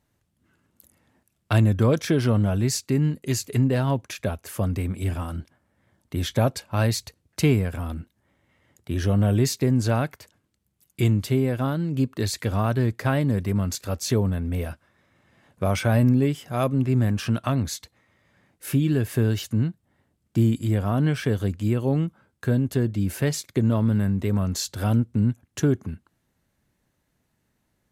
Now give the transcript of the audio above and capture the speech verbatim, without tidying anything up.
Eine deutsche Journalistin ist in der Hauptstadt von dem Iran. Die Stadt heißt Teheran. Die Journalistin sagt: In Teheran gibt es gerade keine Demonstrationen mehr. Wahrscheinlich haben die Menschen Angst. Viele fürchten, die iranische Regierung könnte die festgenommenen Demonstranten töten.